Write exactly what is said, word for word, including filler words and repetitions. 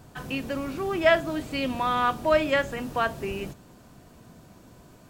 І дружу я з усіма, бо я симпатична.